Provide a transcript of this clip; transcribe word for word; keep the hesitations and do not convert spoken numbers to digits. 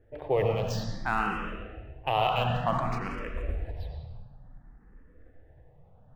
coordinates um, uh, and our contrary coordinates.